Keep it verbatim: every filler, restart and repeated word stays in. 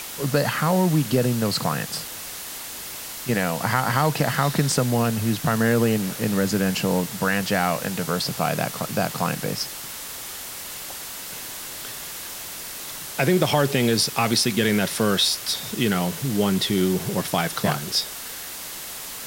but how are we getting those clients? You know, how how can how can someone who's primarily in, in residential branch out and diversify that that client base? I think the hard thing is obviously getting that first, you know, one, two, or five clients.